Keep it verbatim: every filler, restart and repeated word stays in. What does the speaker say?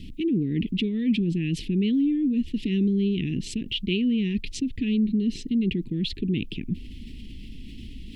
In a word, George was as familiar with the family as such daily acts of kindness and intercourse could make him.